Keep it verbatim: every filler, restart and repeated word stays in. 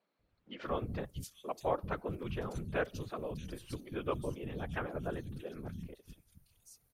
Di fronte, la porta conduce a un terzo salotto e subito dopo viene la camera da letto del marchese.